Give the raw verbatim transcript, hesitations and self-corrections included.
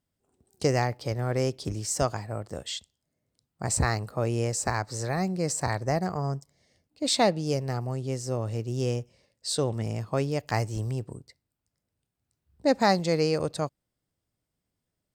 که در کنار کلیسا قرار داشت و سنگ‌های سبز رنگ سردر آن که شبیه نمای ظاهری صومعه‌های قدیمی بود. به پنجره اتاق